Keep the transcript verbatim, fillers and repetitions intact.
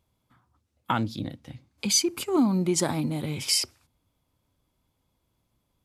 Αν γίνεται. Εσύ ποιον designer έχεις?